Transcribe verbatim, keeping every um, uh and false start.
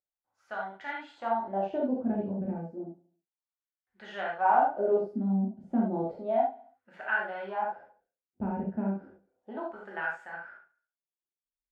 Są częścią naszego krajobrazu. Drzewa rosną samotnie w alejach, parkach lub w lasach.